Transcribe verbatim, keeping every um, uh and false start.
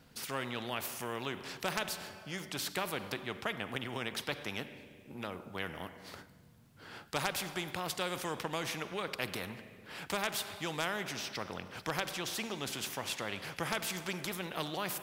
thrown your life for a loop. Perhaps you've discovered that you're pregnant when you weren't expecting it. No, we're not. Perhaps you've been passed over for a promotion at work again. Perhaps your marriage is struggling. Perhaps your singleness is frustrating. Perhaps you've been given a life